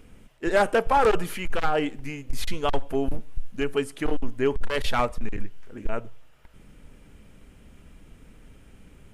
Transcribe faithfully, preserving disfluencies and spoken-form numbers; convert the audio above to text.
Ele até parou de ficar, de, de xingar o povo depois que eu dei o crash out nele, tá ligado?